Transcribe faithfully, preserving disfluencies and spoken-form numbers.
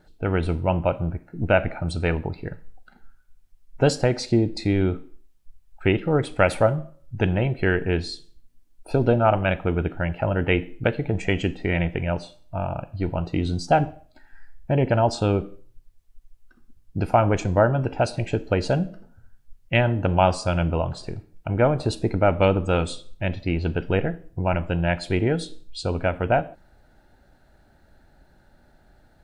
there is a run button that becomes available here. This takes you to create your express run. The name here is filled in automatically with the current calendar date, but you can change it to anything else uh, you want to use instead. And you can also define which environment the testing should place in and the milestone it belongs to. I'm going to speak about both of those entities a bit later in one of the next videos, so look out for that.